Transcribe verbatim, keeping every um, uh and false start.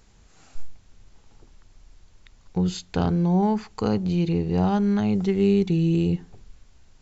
установка деревянной двери